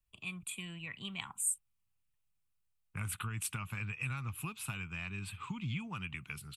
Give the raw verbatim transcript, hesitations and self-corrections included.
into your emails. That's great stuff. And, and on the flip side of that is, who do you want to do business